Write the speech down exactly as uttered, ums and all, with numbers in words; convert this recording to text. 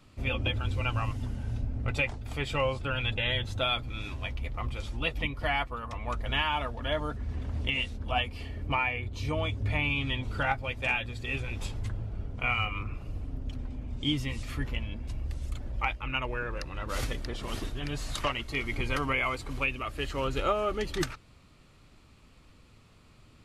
I feel a difference whenever I'm, I take fish oils during the day and stuff, and like if I'm just lifting crap or if I'm working out or whatever, it like my joint pain and crap like that just isn't, um, isn't freaking, I, I'm not aware of it whenever I take fish oils. And this is funny too, because everybody always complains about fish oils. Oh, it makes me